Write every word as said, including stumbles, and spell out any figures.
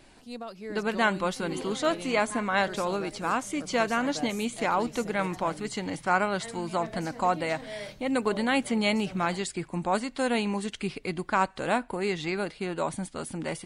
Dobar dan, poštovani slušalci, ja sam Maja Čolović-Vasić, a današnja emisija Autogram posvećena je stvaralaštvu Zoltana Kodaja, jednog od najcenjenijih mađarskih kompozitora i muzičkih edukatora koji je živeo od hiljadu osamsto osamdeset